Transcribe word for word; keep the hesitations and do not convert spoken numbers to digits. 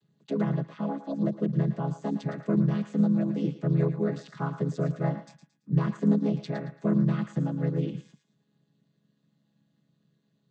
Around a powerful liquid menthol center for maximum relief from your worst cough and sore throat. Maximum Nature for maximum relief.